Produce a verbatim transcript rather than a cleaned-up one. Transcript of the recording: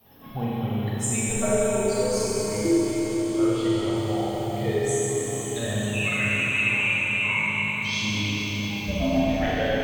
point where you could see the title was also really approaching her fall because um, she kind of